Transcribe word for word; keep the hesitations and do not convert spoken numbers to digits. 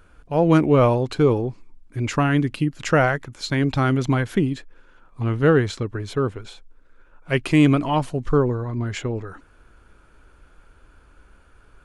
All went well till, in trying to keep the track at the same time as my feet on a very slippery surface, I came an awful perler on my shoulder.